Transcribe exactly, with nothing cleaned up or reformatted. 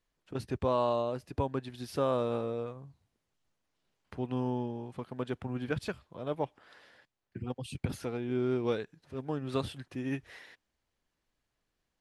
Tu vois, c'était pas, c'était pas en mode ils faisaient ça euh, pour nous, enfin comment dire, pour nous divertir, rien à voir. C'était vraiment super sérieux, ouais, vraiment ils nous insultaient.